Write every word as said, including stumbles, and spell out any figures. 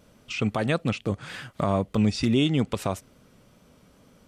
Совершенно понятно, что по населению, по составу